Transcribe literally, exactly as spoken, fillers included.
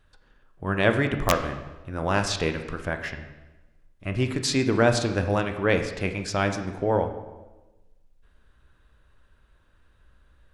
were in every department in the last state of perfection, and he could see the rest of the Hellenic race taking sides in the quarrel.